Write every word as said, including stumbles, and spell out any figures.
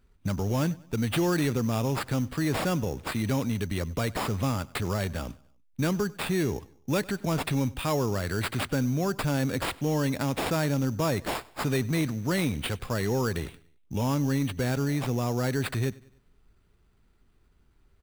Number one, the majority of their models come pre-assembled, so you don't need to be a bike savant to ride them. Number two, Lectric wants to empower riders to spend more time exploring outside on their bikes, so they've made range a priority. Long-range batteries allow riders to hit